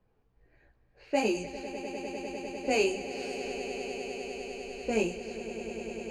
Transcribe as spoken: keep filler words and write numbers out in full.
Faith, faith, faith.